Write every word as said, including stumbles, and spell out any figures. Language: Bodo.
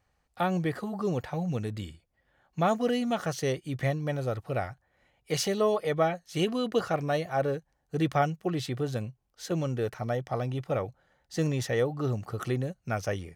आं बेखौ गोमोथाव मोनो दि माबोरै माखासे इभेन्ट मेनेजारफोरा एसेल' एबा जेबो बोखारनाय आरो रिफान्ड पलिसिफोरजों सोमोन्दो थानाय फालांगिफोराव जोंनि सायाव गोहोम खोख्लैनो नाजायो।